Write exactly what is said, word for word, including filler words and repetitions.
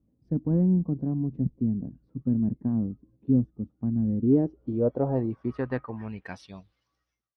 Se pueden encontrar muchas tiendas, supermercados, quioscos, panaderías y otros edificios de comunicación.